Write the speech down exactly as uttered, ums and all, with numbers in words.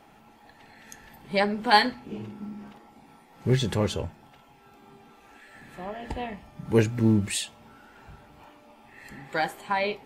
Hand pen. Where's the torso? It's all right there. Where's boobs? Breast height.